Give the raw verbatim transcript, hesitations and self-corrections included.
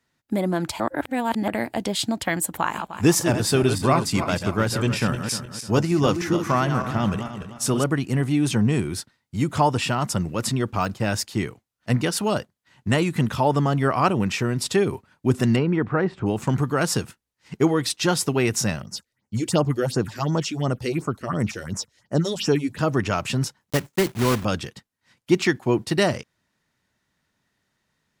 Minimum ten order. Additional terms apply. This episode is brought to you by Progressive Insurance. Whether you love true crime or comedy, celebrity interviews or news, you call the shots on what's in your podcast queue. And guess what? Now you can call them on your auto insurance too with the Name Your Price tool from Progressive. It works just the way it sounds. You tell Progressive how much you want to pay for car insurance, and they'll show you coverage options that fit your budget. Get your quote today